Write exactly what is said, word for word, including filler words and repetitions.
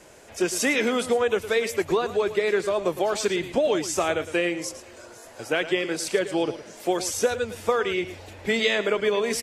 to see who's going to face the Glenwood Gators on the varsity boys side of things, as that game is scheduled for seven thirty p m It'll be the least